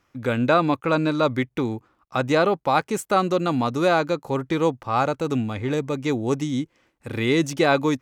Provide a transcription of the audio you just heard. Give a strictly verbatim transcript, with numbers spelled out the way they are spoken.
ಗಂಡಾಮಕ್ಳನ್ನೆಲ್ಲ ಬಿಟ್ಟು ಅದ್ಯಾರೋ ಪಾಕಿಸ್ತಾನ್ದೋನ್ನ ಮದ್ವೆ ಆಗಕ್ ಹೊರ್ಟಿರೋ ಭಾರತದ್ ಮಹಿಳೆ ಬಗ್ಗೆ ಓದಿ ರೇಜ್ಗೆ ಆಗೋಯ್ತು.